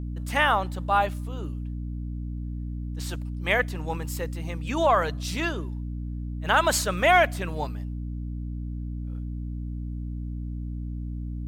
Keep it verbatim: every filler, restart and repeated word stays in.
the town to buy food. The Samaritan woman said to him, "You are a Jew, and I'm a Samaritan woman.